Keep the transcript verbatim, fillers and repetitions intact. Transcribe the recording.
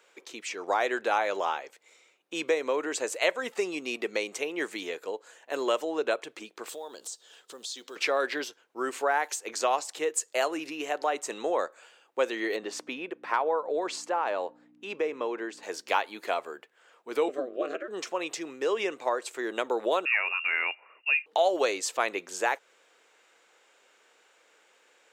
It keeps your ride or die alive. eBay Motors has everything you need to maintain your vehicle and level it up to peak performance. From superchargers, roof racks, exhaust kits, L E D headlights, and more. Whether you're into speed, power, or style, eBay Motors has got you covered. With over one hundred twenty-two million parts for your number one, always find exact